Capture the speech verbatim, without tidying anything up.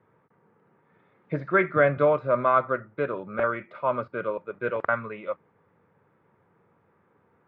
His great-granddaughter Margaret Biddle married Thomas Biddle of the Biddle family of